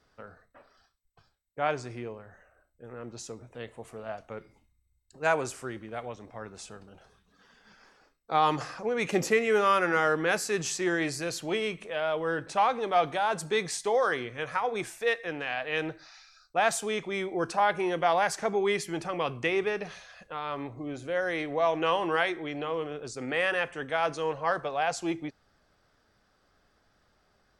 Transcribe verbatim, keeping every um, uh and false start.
God is a healer, and I'm just so thankful for that. But that was freebie. That wasn't part of the sermon. Um, I'm going to be continuing on in our message series this week. Uh, we're talking about God's big story and how we fit in that. And last week we were talking about, last couple of weeks we've been talking about David, um, who's very well known, right? We know him as a man after God's own heart. But last week we